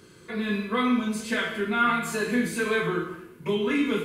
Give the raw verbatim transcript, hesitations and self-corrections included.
And in Romans chapter nine said, whosoever believeth